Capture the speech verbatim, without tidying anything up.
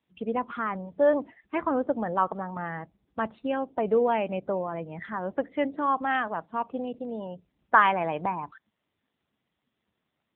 พิพิธภัณฑ์ซึ่งให้ความรู้สึกเหมือนเรากำลังมามาเที่ยวไปด้วยในตัวอะไรอย่างเงี้ยค่ะรู้สึกชื่นชอบมากแบบชอบที่นี่ที่มีสไตล์หลายๆแบบ